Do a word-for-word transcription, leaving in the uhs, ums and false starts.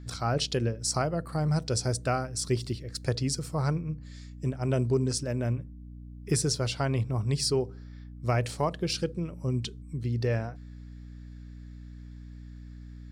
Zentralstelle Cybercrime hat. Das heißt, da ist richtig Expertise vorhanden. In anderen Bundesländern ist es wahrscheinlich noch nicht so weit fortgeschritten und wie der